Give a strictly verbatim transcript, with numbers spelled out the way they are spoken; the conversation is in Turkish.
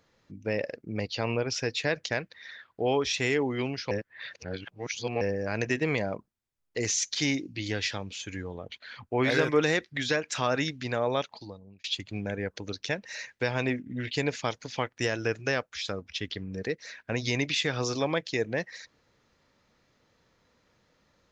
ve mekanları seçerken o şeye uyulmuş ol- yani boş zaman e, hani dedim ya, eski bir yaşam sürüyorlar. O yüzden Evet. böyle hep güzel tarihi binalar kullanılmış çekimler yapılırken ve hani ülkenin farklı farklı yerlerinde yapmışlar bu çekimleri. Hani yeni bir şey hazırlamak yerine